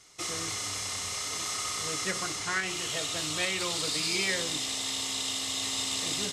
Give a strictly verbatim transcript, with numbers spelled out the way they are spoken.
The different kinds that have been made over the years.